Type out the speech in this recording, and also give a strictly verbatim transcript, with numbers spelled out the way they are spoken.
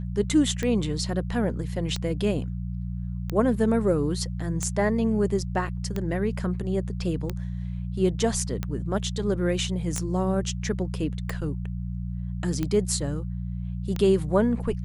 The two strangers had apparently finished their game. One of them arose, and standing with his back to the merry company at the table, he adjusted with much deliberation his large triple-caped coat. As he did so, he gave one quick